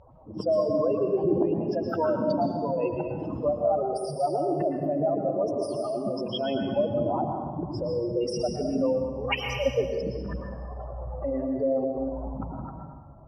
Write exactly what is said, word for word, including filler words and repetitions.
So later he made this for temporary where I thought it was swelling, and found out that wasn't swelling, it was a giant blood clot. So they stuck a needle right in it. And uh,